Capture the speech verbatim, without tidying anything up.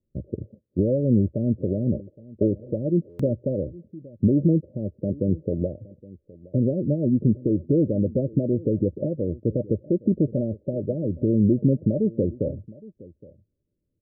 Roll and refine ceramics, or sliding to bestseller, Movement has something to love. And right now you can save big on the best Mother's Day gift ever with up to fifty percent off site-wide during Movement's Mother's Day sale.